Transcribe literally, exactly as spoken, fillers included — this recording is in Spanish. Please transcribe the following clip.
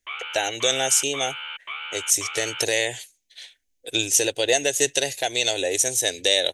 Estando en la cima, existen tres, se le podrían decir tres caminos, le dicen senderos,